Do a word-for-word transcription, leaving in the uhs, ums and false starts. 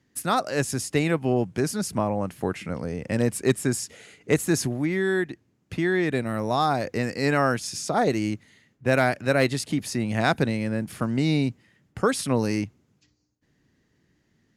it's not a sustainable business model, unfortunately. And it's it's this it's this weird period in our life in, in our society that I that I just keep seeing happening. And then for me personally,